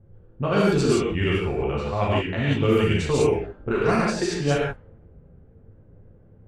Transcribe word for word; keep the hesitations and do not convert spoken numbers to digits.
Not only does it look beautiful and there's hardly any loading at all, but it ran at sixty F